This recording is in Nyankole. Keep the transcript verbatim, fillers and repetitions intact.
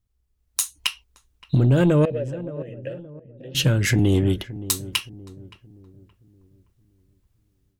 Munaana wabaza mwenda n'enshanju n'ibiri.